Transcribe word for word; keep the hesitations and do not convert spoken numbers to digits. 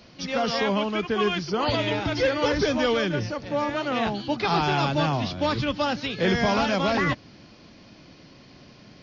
de cachorrão na televisão, é. Ninguém não defendeu ele dessa forma, não. É. Por que você ah, na Fox Esporte não fala assim? Ele falou negócio...